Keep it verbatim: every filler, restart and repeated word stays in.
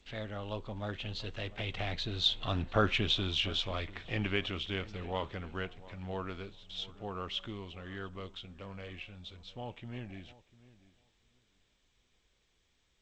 fair to local merchants that they pay taxes on purchases just like individuals do if they walk in a brick and mortar that support our schools and our yearbooks and donations and small communities